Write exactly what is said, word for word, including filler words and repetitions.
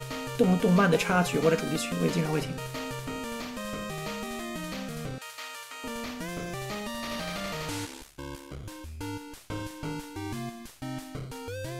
动不动慢的插曲或者主题曲，我也经常会听。